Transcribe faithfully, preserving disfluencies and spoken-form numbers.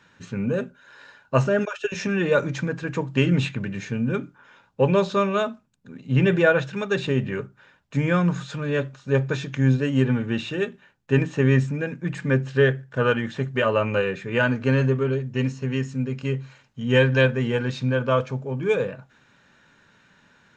Sinde. Aslında en başta düşününce ya üç metre çok değilmiş gibi düşündüm. Ondan sonra yine bir araştırma da şey diyor. Dünya nüfusunun yak- yaklaşık yüzde yirmi beşi deniz seviyesinden üç metre kadar yüksek bir alanda yaşıyor. Yani genelde böyle deniz seviyesindeki yerlerde yerleşimler daha çok oluyor ya.